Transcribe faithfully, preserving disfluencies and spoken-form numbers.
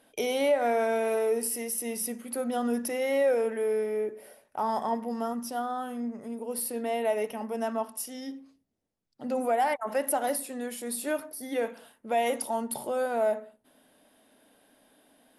Et euh, c'est, c'est, c'est plutôt bien noté, euh, le, un, un bon maintien, une, une grosse semelle avec un bon amorti. Donc voilà, et en fait, ça reste une chaussure qui euh, va être entre euh,